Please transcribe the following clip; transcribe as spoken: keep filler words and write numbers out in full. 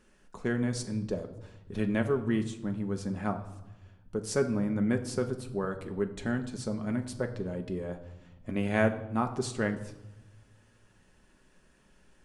clearness and depth it had never reached when he was in health. But suddenly, in the midst of its work, it would turn to some unexpected idea, and he had not the strength